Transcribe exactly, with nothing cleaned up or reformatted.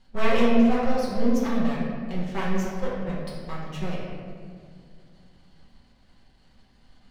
wherein Provost wins honor and finds a footprint on the trail.